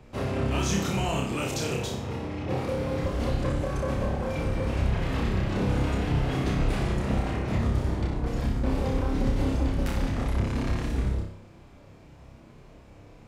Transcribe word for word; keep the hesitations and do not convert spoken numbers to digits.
As you command, Lieutenant.